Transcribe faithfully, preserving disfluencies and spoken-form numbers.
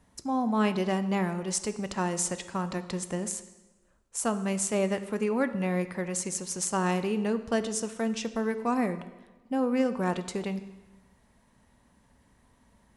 small-minded and narrow to stigmatize such conduct as this. Some may say that for the ordinary courtesies of society no pledges of friendship are required, no real gratitude in